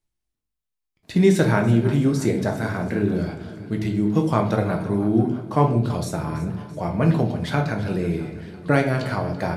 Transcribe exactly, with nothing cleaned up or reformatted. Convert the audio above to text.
ที่นี่สถานีวิทยุเสียงจากทหารเรือวิทยุเพื่อความตระหนักรู้ข้อมูลข่าวสารความมั่นคงของชาติทางทะเลรายงานข่าวอากาศ